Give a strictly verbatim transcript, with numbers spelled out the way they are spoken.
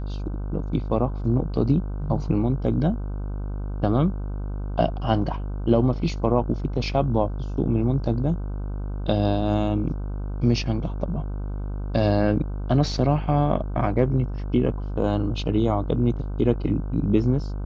لو في فراغ في النقطة دي أو في المنتج ده تمام آه هنجح. لو مفيش فراغ وفي تشبع في السوق من المنتج ده آه مش هنجح طبعا. آه أنا الصراحة عجبني تفكيرك في المشاريع وعجبني تفكيرك البيزنس.